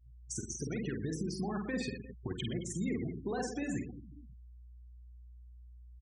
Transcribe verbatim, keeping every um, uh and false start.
To make your business more efficient, which makes you less busy.